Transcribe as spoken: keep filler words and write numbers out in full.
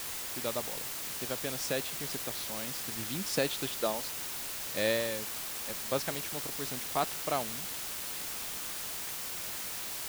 cuidar da bola. Ele teve apenas sete interceptações, teve vinte e sete touchdowns. É, é basicamente uma proporção de quatro para um.